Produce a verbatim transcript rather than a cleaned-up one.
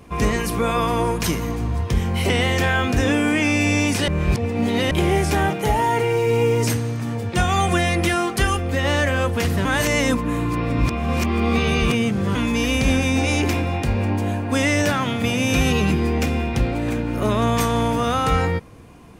Nothing's broken, and I'm the reason. It's not that easy, knowing you'll do better with my name. Me, without me. Oh.